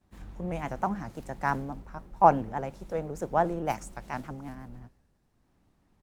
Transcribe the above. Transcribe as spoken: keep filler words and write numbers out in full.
คุณเมย์อาจจะต้องหากิจกรรมพักผ่อนหรืออะไรที่ตัวเองรู้สึกว่ารีแลกซ์จากการทำงานนะ